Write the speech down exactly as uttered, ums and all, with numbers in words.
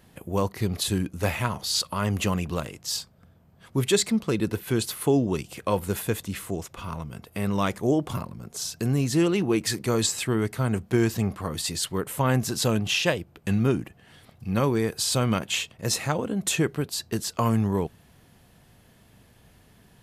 Welcome to The House. I'm Johnny Blades. We've just completed the first full week of the fifty-fourth Parliament, and like all parliaments, in these early weeks it goes through a kind of birthing process where it finds its own shape and mood, nowhere so much as how it interprets its own rule.